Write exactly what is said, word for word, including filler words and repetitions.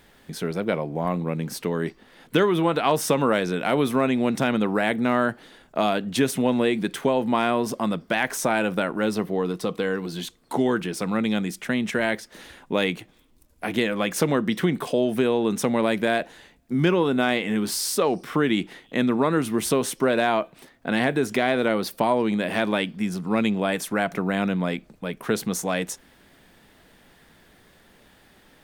stories. I've got a long running story. There was one, I'll summarize it. I was running one time in the Ragnar, uh, just one leg, the twelve miles on the backside of that reservoir that's up there. It was just gorgeous. I'm running on these train tracks, like, again, like somewhere between Colville and somewhere like that, middle of the night, and it was so pretty. And the runners were so spread out. And I had this guy that I was following that had like these running lights wrapped around him, like like Christmas lights.